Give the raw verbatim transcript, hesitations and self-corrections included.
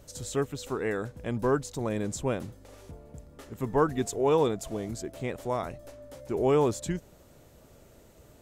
to surface for air, and birds to land and swim. If a bird gets oil in its wings, it can't fly. The oil is too